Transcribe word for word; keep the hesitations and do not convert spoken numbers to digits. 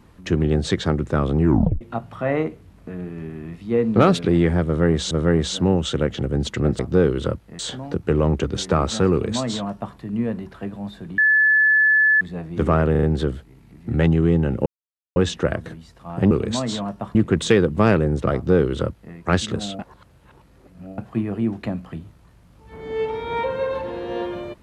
two million six hundred thousand euros. Après, Lastly, you have a very, a very small selection of instruments like those uh, that belong to the star soloists. The violins of Menuhin and Oistrakh and soloists. You could say that violins like those are priceless. A priori, aucun prix.